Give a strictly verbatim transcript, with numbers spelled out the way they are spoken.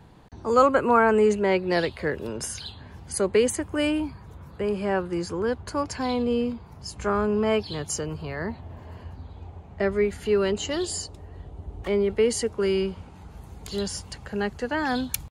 A little bit more on these magnetic curtains. So basically, they have these little tiny strong magnets in here every few inches, and you basically just connect it on